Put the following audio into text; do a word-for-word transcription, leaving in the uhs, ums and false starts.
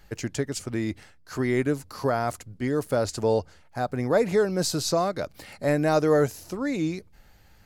Get your tickets for the Creative Craft Beer Festival happening right here in Mississauga. And now there are three